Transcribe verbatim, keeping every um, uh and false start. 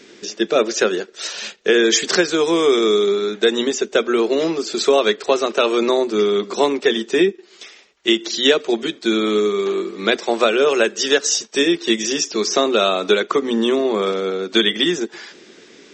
N'hésitez pas à vous servir. Euh, je suis très heureux euh, d'animer cette table ronde ce soir avec trois intervenants de grande qualité et qui a pour but de mettre en valeur la diversité qui existe au sein de la, de la communion euh, de l'Église.